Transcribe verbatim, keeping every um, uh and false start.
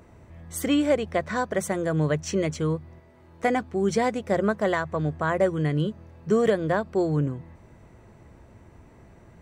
శ్రీహరి కథాప్రసంగము వచ్చినచో తన పూజాది కర్మకలాపము పాడగునని దూరంగా పోవును.